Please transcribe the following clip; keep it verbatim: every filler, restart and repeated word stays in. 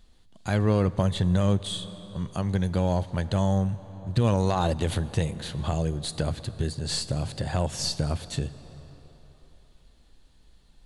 I wrote a bunch of notes. I'm, I'm gonna go off my dome. I'm doing a lot of different things, from Hollywood stuff to business stuff to health stuff to